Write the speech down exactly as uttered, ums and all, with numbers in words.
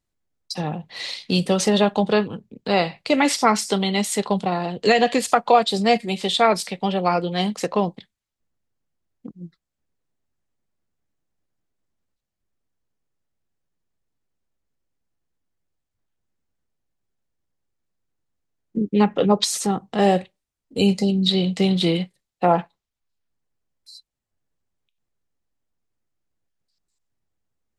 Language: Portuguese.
Tá. Então você já compra. É, que é mais fácil também, né? Se você comprar. É daqueles pacotes, né? Que vem fechados, que é congelado, né? Que você compra. Na, na opção. É, entendi, entendi. Tá.